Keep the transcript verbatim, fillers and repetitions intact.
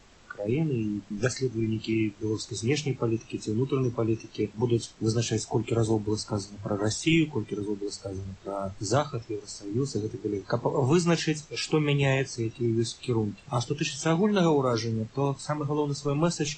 краіны і даследавальнікі беларускай знешняй палітыкі ці ўнутранай палітыкі будуць вызначаць, колькі разоў было сказано пра Расію, колькі разоў было сказано пра Захад, Еўрасаюз і гэтак далей. Каб вызначыць, што мяняецца, якія ёсць кірункі. А што тычыцца агульнага ўражання, то самы галоўны свой месседж